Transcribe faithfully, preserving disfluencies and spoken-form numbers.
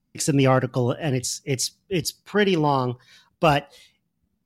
in the article, and it's it's it's pretty long, but